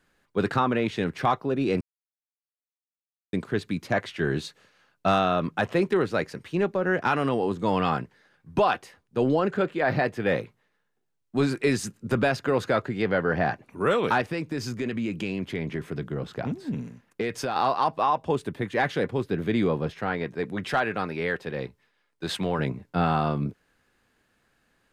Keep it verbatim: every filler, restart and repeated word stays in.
with a combination of chocolatey and, and crispy textures. Um, I think there was like some peanut butter. I don't know what was going on. But the one cookie I had today was is the best Girl Scout cookie I've ever had. Really? I think this is going to be a game changer for the Girl Scouts. Mm. It's uh, I'll, I'll I'll post a picture. Actually, I posted a video of us trying it. We tried it on the air today, this morning. Um,